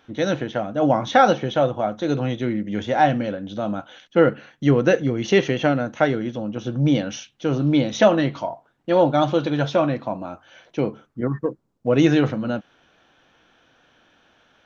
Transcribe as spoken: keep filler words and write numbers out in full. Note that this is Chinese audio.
顶尖的学校，但往下的学校的话，这个东西就有有些暧昧了，你知道吗？就是有的有一些学校呢，它有一种就是免就是免校内考，因为我刚刚说的这个叫校内考嘛，就比如说我的意思就是什么呢？